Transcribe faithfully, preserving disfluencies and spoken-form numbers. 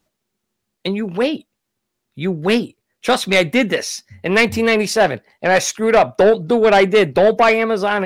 And you wait. You wait. Trust me, I did this in nineteen ninety-seven, and I screwed up. Don't do what I did. Don't buy Amazon